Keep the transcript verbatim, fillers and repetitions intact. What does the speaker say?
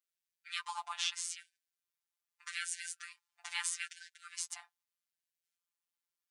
Не было больше сил. Две звезды, две светлых повести.